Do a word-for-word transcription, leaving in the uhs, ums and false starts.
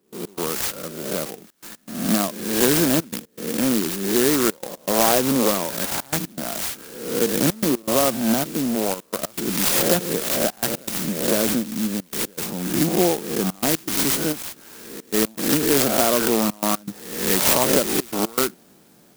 work of the devil. Now, there's an enemy. The enemy is very real, alive and well, and attacking us. The enemy would love nothing more for us to be skeptical. It doesn't even exist. When people deny Jesus, they don't think there's a battle going on. They chalk up his word